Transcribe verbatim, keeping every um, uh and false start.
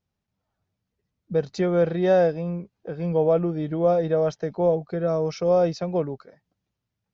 Bertsio berria egingo balu dirua irabazteko aukera osoa izango luke.